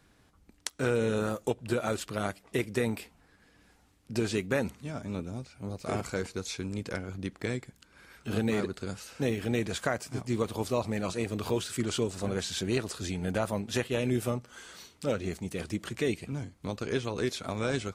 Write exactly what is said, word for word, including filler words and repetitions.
uh, op de uitspraak ik denk, dus ik ben. Ja, inderdaad. Wat aangeeft dat ze niet erg diep keken. René, wat mij betreft. Nee, René Descartes, ja. die wordt toch over het algemeen als een van de grootste filosofen van de westerse wereld gezien. En daarvan zeg jij nu van, nou, die heeft niet echt diep gekeken. Nee, want er is al iets aanwezig